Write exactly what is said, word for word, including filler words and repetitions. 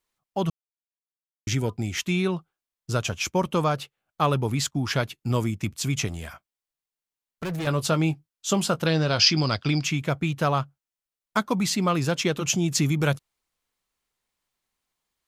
Odhodlať životný štýl, začať športovať alebo vyskúšať nový typ cvičenia. Pred Vianocami som sa trénera Šimona Klimčíka pýtala, ako by si mali začiatočníci vybrať